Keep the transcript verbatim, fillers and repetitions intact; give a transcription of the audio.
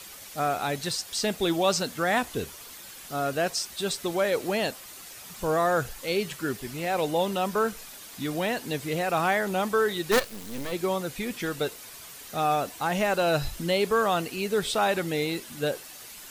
uh, I just simply wasn't drafted. Uh, that's just the way it went for our age group. If you had a low number, you went, and if you had a higher number, you didn't. You may go in the future, but uh, I had a neighbor on either side of me that